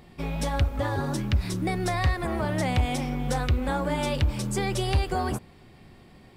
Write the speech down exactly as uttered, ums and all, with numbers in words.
내 맘은 원래 run away 즐기고